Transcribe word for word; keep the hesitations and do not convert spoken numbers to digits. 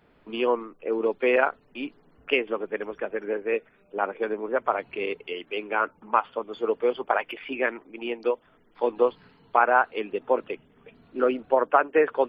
Unión Europea y qué es lo que tenemos que hacer desde la región de Murcia para que eh, vengan más fondos europeos o para que sigan viniendo fondos para el deporte. Lo importante es